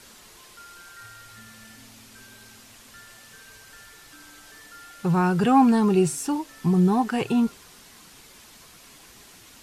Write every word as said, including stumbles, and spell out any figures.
В огромном лесу много интересного.